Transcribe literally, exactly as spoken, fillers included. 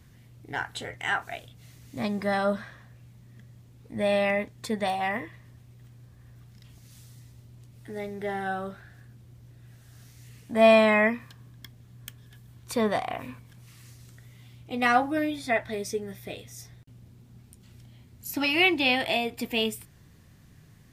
not turn out right. Then go there to there. And then go there to there. And now we're going to start placing the face. So what you're going to do is to face